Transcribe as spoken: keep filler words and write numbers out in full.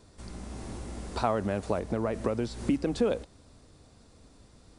powered manned flight, and the Wright brothers beat them to it.